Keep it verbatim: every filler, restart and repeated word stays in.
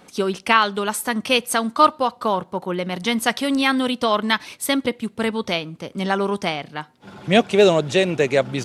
Il caldo, la stanchezza, un corpo a corpo con l'emergenza che ogni anno ritorna sempre più prepotente nella loro terra. I miei occhi vedono gente che ha bisogno